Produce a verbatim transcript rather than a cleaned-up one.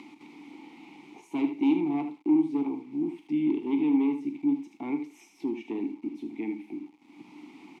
Seitdem hat unser Mufti regelmäßig mit Angstzuständen zu kämpfen.